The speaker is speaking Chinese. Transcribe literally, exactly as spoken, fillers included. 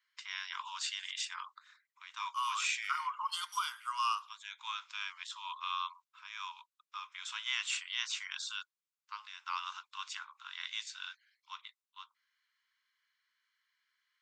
天遥后期理想，回到过去，还有双截棍是吧？双截棍，对，没错。呃，还有呃，比如说夜曲，夜曲也是当年拿了很多奖的，也一直我我。